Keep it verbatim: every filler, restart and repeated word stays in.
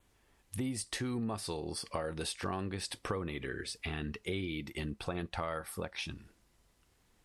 These two muscles are the strongest pronators and aid in plantar flexion.